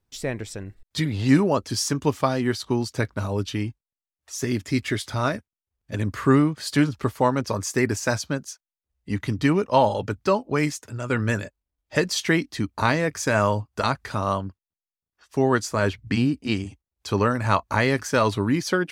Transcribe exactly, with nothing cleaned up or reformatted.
Sanderson. Do you want to simplify your school's technology, save teachers time, and improve students' performance on state assessments? You can do it all, but don't waste another minute. Head straight to ixl.com forward slash BE to learn how I X L's research